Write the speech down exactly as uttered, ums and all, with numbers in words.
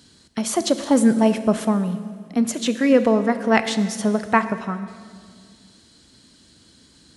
I've such a pleasant life before me, and such agreeable recollections to look back upon.